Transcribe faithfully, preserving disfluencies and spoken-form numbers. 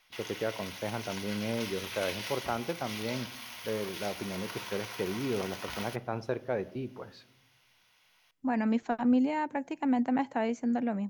Fíjate que aconsejan también ellos. O sea, es importante también eh, la opinión de tus seres queridos, las personas que están cerca de ti, pues. Bueno, mi familia prácticamente me está diciendo lo mismo.